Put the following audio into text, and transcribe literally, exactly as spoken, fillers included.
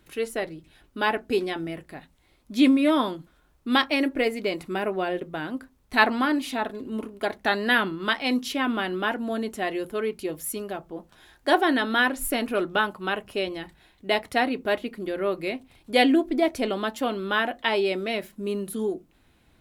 Treasury mar piny Amerka. Jim Yong, ma en president mar World Bank, Tharman Shanmugaratnam, ma en chairman mar Monetary Authority of Singapore, Governor mar Central Bank mar Kenya, Daktari Patrick Njoroge, jalup jatelo machon mar I M F Min Zhou,